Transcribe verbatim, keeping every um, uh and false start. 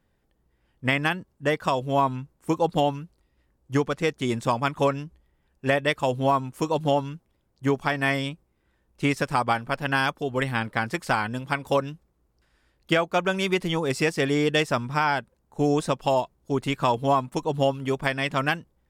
ในนั้นได้เข้าร่วมฝึกอบรมอยู่ประเทศจีน สองพัน คนและได้เข้าร่วมฝึกอบรมอยู่ภายในที่สถาบันพัฒนาผู้บริหารการศึกษา หนึ่งพัน คนเกี่ยวกับเรื่องนี้วิทยุเอเชียเสรีได้สัมภาษณ์ครูเฉพาะผู้ที่เข้าร่วมฝึกอบรมอยู่ภายในเท่านั้น